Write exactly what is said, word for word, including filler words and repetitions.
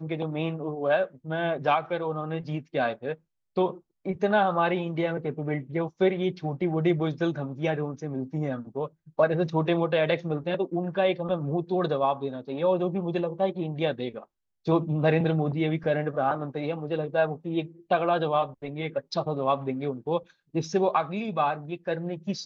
उनके जो मेन वो है उसमें जाकर उन्होंने जीत के आए थे। तो इतना हमारी इंडिया में कैपेबिलिटी है। फिर ये छोटी मोटी बुजदिल धमकियां जो उनसे मिलती हैं हमको, और ऐसे छोटे मोटे अटैक्स मिलते हैं, तो उनका एक हमें मुंह तोड़ जवाब देना चाहिए, और जो भी मुझे लगता है कि इंडिया देगा। जो नरेंद्र मोदी अभी करंट प्रधानमंत्री है, मुझे लगता है वो कि एक तगड़ा जवाब देंगे, एक अच्छा सा जवाब देंगे उनको, जिससे वो अगली बार ये करने की